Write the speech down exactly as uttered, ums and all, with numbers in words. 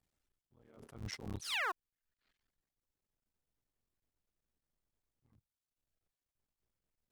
Yeltenmiş olması.